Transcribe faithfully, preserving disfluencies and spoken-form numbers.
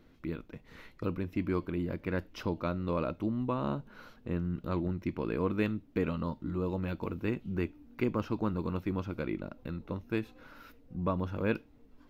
pierde. Yo al principio creía que era chocando a la tumba en algún tipo de orden, pero no. Luego me acordé de qué pasó cuando conocimos a Karina. Entonces vamos a ver